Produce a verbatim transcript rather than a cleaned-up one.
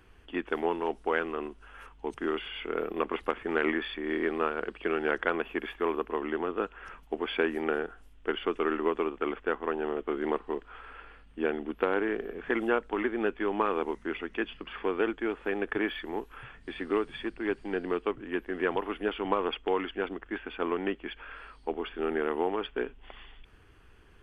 και είτε μόνο από έναν ο οποίος να προσπαθεί να λύσει ή να επικοινωνιακά να χειριστεί όλα τα προβλήματα, όπως έγινε περισσότερο ή λιγότερο τα τελευταία χρόνια με τον Δήμαρχο Γιάννη Μπουτάρη. Θέλει μια πολύ δυνατή ομάδα από πίσω και έτσι το ψηφοδέλτιο θα είναι κρίσιμο η συγκρότησή του για την, για την διαμόρφωση μιας ομάδας πόλης, μιας μεικτής Θεσσαλονίκης όπως την ονειρευόμαστε,